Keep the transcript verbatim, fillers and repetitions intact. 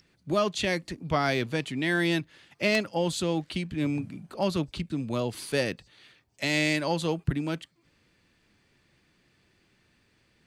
well checked by a veterinarian, and also keep them also keep them well fed, and also pretty much